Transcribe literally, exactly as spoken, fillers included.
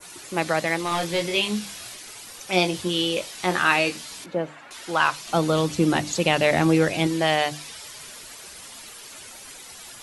my brother-in-law is visiting, and he and I just laughed a little too much together, and we were in the